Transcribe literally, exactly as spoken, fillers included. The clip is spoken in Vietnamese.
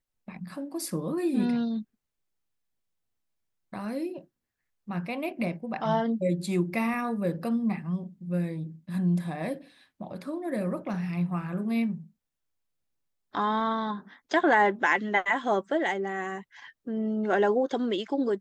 bạn không có sửa cái gì cả. Ừ. Đấy, mà cái nét đẹp của bạn Ờ, về chiều cao, về cân nặng, về hình thể, mọi thứ nó đều rất là hài hòa luôn em. ờ, chắc là bạn đã hợp với lại là ừm, gọi là gu thẩm mỹ của người